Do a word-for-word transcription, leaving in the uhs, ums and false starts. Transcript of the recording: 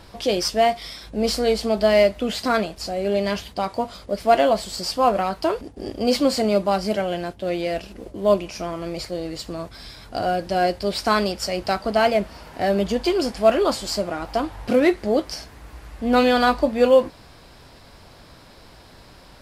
Ok, sve, mislili smo da je tu stanica ili nešto tako, otvorila su se sva vrata, nismo se ni obazirali na to jer logično ono, mislili smo uh, da je to stanica i tako dalje. Uh, međutim, zatvorila su se vrata, prvi put nam je onako bilo